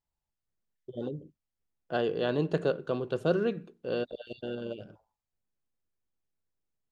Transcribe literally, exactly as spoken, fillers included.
يعني أيوة، يعني انت ك- كمتفرج آه،